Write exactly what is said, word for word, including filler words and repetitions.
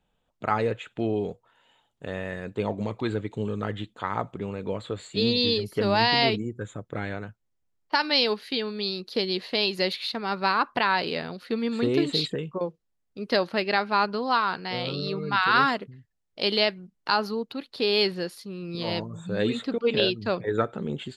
Praia, tipo, é, tem alguma coisa a ver com Leonardo DiCaprio, um negócio assim. Dizem que é Isso, muito é. bonita essa praia, né? Também o filme que ele fez, acho que chamava A Praia. É um filme muito Sei, sei, sei. antigo. Então, foi gravado lá, né? E o Ah, mar, interessante. ele é azul turquesa, assim, é Nossa, é isso muito que eu quero. bonito. É exatamente isso